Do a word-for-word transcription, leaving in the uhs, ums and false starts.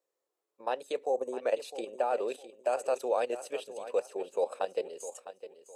Manche Probleme entstehen dadurch, dass da so eine Zwischensituation vorhanden ist.